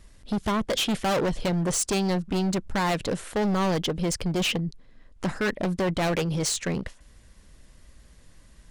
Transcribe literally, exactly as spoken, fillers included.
He thought that she felt with him the sting of being deprived of full knowledge of his condition, the hurt of their doubting his strength.